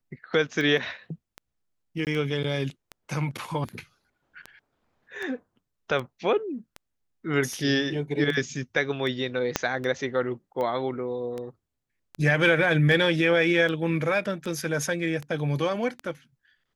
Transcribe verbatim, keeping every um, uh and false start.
¿Cuál sería? Yo digo que era el tampón. ¿Tampón? Porque sí, yo creo. Si está como lleno de sangre, así con un coágulo. Ya, pero al menos lleva ahí algún rato, entonces la sangre ya está como toda muerta.